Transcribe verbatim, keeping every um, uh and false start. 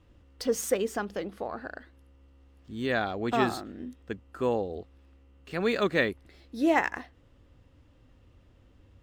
to say something for her. Yeah, which um, is the goal. Can we? Okay. Yeah.